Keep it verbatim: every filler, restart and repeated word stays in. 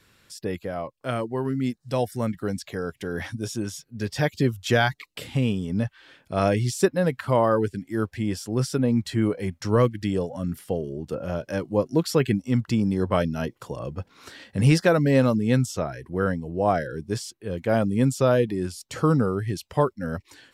stakeout, uh, where we meet Dolph Lundgren's character. This is Detective Jack Kane. Uh, he's sitting in a car with an earpiece listening to a drug deal unfold uh, at what looks like an empty nearby nightclub. And he's got a man on the inside wearing a wire. This uh, guy on the inside is Turner, his partner,